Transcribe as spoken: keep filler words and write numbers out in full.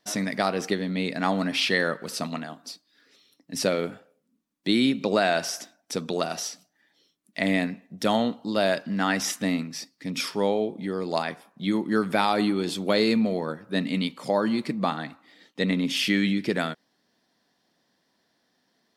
blessing that God has given me, and I want to share it with someone else. And so be blessed to bless. And don't let nice things control your life. You, your value is way more than any car you could buy, than any shoe you could own.